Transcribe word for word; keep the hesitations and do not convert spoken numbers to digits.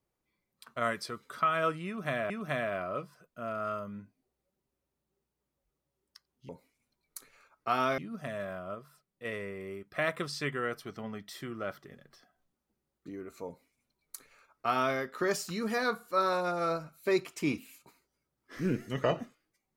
All right, so Kyle, you have you have um, you, uh, you have a pack of cigarettes with only two left in it. Beautiful. Uh, Chris, you have uh, fake teeth. Mm, okay.